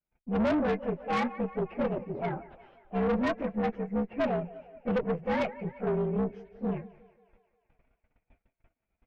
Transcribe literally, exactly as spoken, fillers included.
We then worked as fast as we could at the elk, and we helped as much as we could, but it was dark before we reached camp.